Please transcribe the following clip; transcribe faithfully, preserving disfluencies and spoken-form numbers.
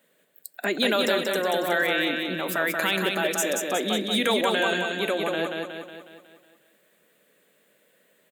Uh, you know, uh, you they're, they're, they're all very, you know, very kind, kind about, about it, it, but you, you don't want to, you don't want to